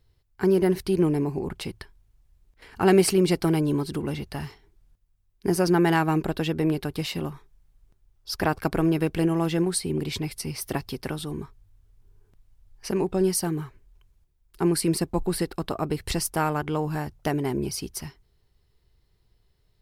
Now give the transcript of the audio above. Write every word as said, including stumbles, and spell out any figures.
Ani den v týdnu nemohu určit. Ale myslím, že to není moc důležité. Nezaznamenávám, protože by mě to těšilo. Zkrátka pro mě vyplynulo, že musím, když nechci ztratit rozum. Jsem úplně sama. A musím se pokusit o to, abych přestála dlouhé temné měsíce.